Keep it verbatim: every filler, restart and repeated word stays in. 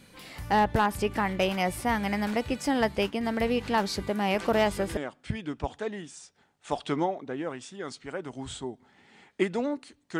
Plastic containers, അങ്ങനെ നമ്മുടെ കിച്ചണിലത്തേക്ക് നമ്മുടെ വീട്ടിലാവശ്യമായ കുറേ accessories. Puis de Portalis, fortement d'ailleurs ici inspiré de Rousseau. Et donc que